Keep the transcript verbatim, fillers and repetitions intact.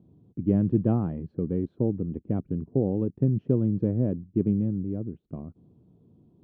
began to die, so they sold them to Captain Cole at ten shillings a head, giving in the other stock.